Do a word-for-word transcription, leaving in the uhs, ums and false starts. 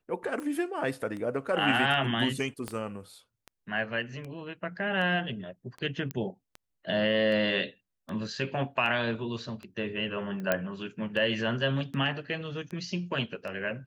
Eu quero viver mais, tá ligado? Eu quero viver, Ah, tipo, mas, duzentos anos. mas vai desenvolver pra caralho, né? Porque, tipo, é, você compara a evolução que teve aí da humanidade nos últimos dez anos, é muito mais do que nos últimos cinquenta, tá ligado?